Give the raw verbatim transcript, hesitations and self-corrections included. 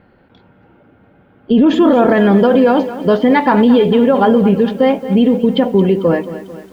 Iruzur horren ondorioz, dozenaka milioi euro galdu dituzte diru-kutxa publikoek.